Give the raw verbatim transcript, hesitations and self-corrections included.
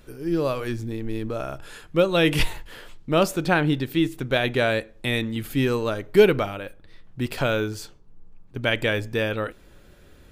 you'll always need me, but but like most of the time he defeats the bad guy and you feel like good about it because the bad guy's dead or